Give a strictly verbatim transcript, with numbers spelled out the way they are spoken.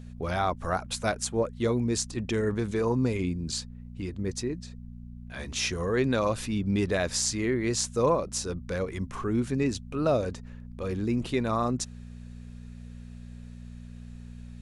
Well, perhaps that's what young Mister d'Urberville means, he admitted. And sure enough, he mid have serious thoughts about improving his blood by linking on to